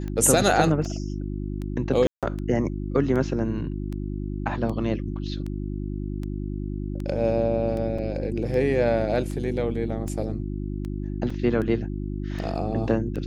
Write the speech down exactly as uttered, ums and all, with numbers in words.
بس طب انا استنى انا بس، انت أقول- بتسمع يعني، قول لي مثلا احلى اغنيه لأم كلثوم. آه اللي هي الف ليله وليله مثلا. الف ليله وليله. انت اه انت